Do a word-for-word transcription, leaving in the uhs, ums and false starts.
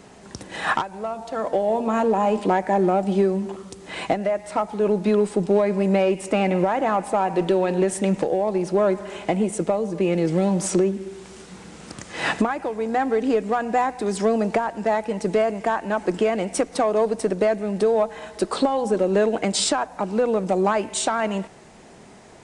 I've loved her all my life like I love you. And that tough little beautiful boy we made standing right outside the door and listening for all these words, and he's supposed to be in his room asleep. Michael remembered he had run back to his room and gotten back into bed and gotten up again and tiptoed over to the bedroom door to close it a little and shut a little of the light shining